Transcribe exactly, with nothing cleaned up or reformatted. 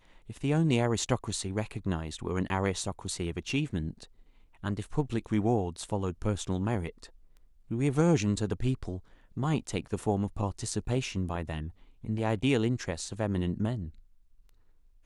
If the only aristocracy recognised were an aristocracy of achievement, and if public rewards followed personal merit, the reversion to the people might take the form of participation by them in the ideal interests of eminent men.